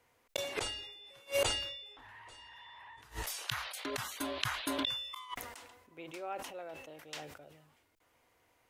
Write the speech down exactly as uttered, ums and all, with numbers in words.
Video अच्छा लगा तो एक लाइक कर दें।